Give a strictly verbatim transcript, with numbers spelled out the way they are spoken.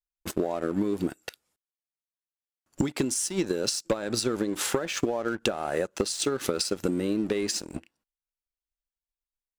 of water movement. We can see this by observing fresh water die at the surface of the main basin.